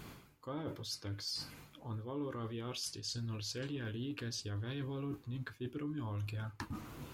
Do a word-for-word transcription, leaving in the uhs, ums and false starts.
Kaebusteks on valuraviarsti sõnul selja-, liiges- ja käevalud ning fibromüalgia.